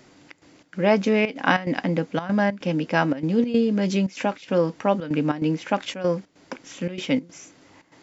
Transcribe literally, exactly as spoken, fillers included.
Graduate unemployment can become a newly emerging structural problem demanding structural solutions.